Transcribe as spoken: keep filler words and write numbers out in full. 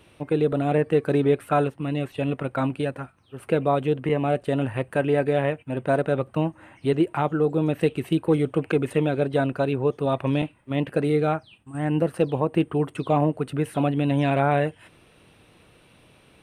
के लिए बना रहे थे। करीब एक साल मैंने उस चैनल पर काम किया था, उसके बावजूद भी हमारा चैनल हैक कर लिया गया है। मेरे प्यारे प्यारे भक्तों, यदि आप लोगों में से किसी को यूट्यूब के विषय में अगर जानकारी हो तो आप हमें कमेंट करिएगा। मैं अंदर से बहुत ही टूट चुका हूँ, कुछ भी समझ में नहीं आ रहा है।